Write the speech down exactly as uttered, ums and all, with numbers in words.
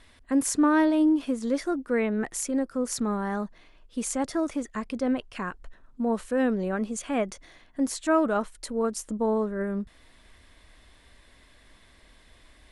And smiling his little grim, cynical smile, he settled his academic cap more firmly on his head and strolled off towards the ballroom.